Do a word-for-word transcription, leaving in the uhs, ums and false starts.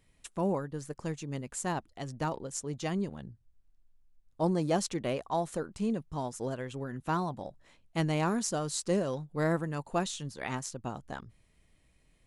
four does the clergyman accept as doubtlessly genuine. Only yesterday all thirteen of Paul's letters were infallible, and they are so still wherever no questions are asked about them.